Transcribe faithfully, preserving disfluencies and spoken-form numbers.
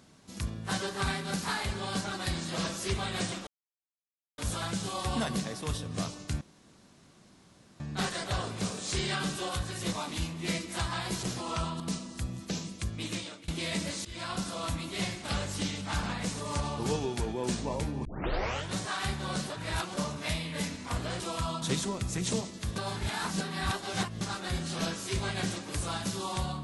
那你还说什么？大家都有事要做，这些话明天再说。明天有明天的事要做，明天的期待还多。哇哇哇哇哇！太多做不了多，没人跑得多。谁说？谁说？做不了，做不了，做不了。他们说习惯了就不算多。